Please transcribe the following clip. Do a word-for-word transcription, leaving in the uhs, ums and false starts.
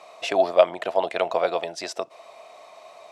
się używam mikrofonu kierunkowego, więc jest to